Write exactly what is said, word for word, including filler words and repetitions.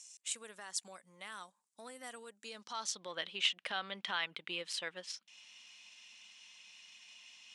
She would have asked Morton now, only that it would be impossible that he should come in time to be of service.